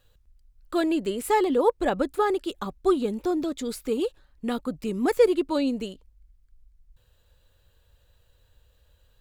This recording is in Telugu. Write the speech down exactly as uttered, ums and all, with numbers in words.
కొన్ని దేశాలలో ప్రభుత్వానికి అప్పు ఎంతుందో చూస్తే నాకు దిమ్మ తిరిగిపోయింది.